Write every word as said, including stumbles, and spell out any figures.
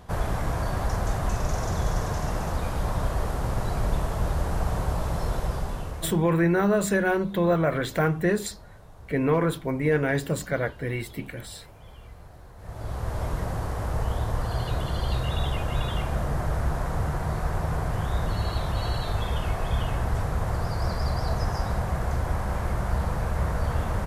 Subordinadas eran todas las restantes que no respondían a estas características.